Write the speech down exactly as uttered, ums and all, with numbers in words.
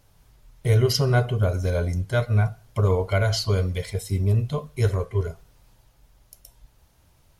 El uso natural de la linterna provocará su envejecimiento y rotura.